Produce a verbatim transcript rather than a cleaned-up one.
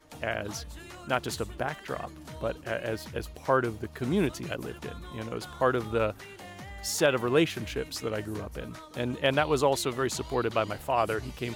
as not just a backdrop, but as as part of the community I lived in, you know, as part of the set of relationships that I grew up in. And and that was also very supported by my father. He came